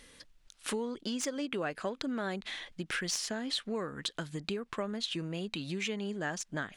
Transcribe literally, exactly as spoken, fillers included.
Full easily do I call to mind the precise words of the dear promise you made to Eugenie last night.